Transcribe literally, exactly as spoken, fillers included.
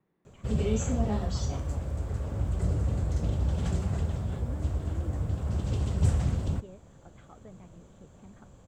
讨论大家也可以参考。